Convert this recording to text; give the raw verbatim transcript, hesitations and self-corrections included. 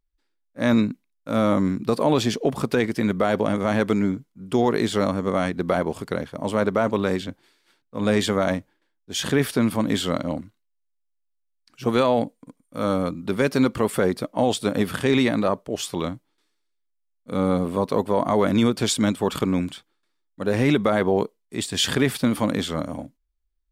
En um, dat alles is opgetekend in de Bijbel. En wij hebben nu, door Israël hebben wij de Bijbel gekregen. Als wij de Bijbel lezen, dan lezen wij de schriften van Israël. Zowel uh, de wet en de profeten als de evangelie en de apostelen. Uh, wat ook wel Oude en Nieuwe Testament wordt genoemd. Maar de hele Bijbel is de schriften van Israël.